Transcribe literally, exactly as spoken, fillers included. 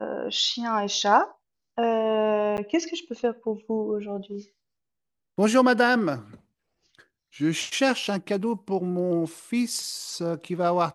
euh, chien et chat. Euh, qu'est-ce que je peux faire pour vous aujourd'hui? Bonjour madame, je cherche un cadeau pour mon fils euh, qui va avoir